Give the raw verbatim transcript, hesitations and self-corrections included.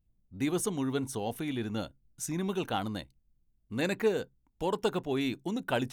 ദിവസം മുഴുവൻ സോഫയിൽ ഇരുന്ന് സിനിമകൾ കാണുന്നേ. നിനക്ക് പുറത്തൊക്കെ പോയി ഒന്ന് കളി